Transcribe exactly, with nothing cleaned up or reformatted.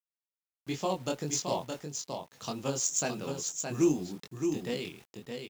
Before Birkenstock, Birkenstock, Converse sandals, ruled the day, the day.